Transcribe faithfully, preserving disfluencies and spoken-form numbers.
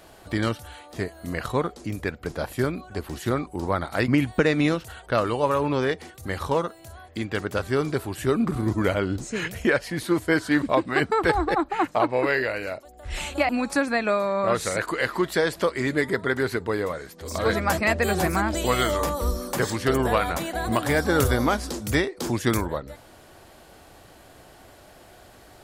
Dice, mejor interpretación de fusión urbana. Hay mil premios, claro, luego habrá uno de mejor interpretación de fusión rural. Sí. Y así sucesivamente. Ah, pues venga ya. Y hay muchos de los... Vamos a ver, escucha esto y dime qué premio se puede llevar esto. A pues ver. Imagínate los demás. Pues eso, de fusión urbana. Imagínate los demás de fusión urbana.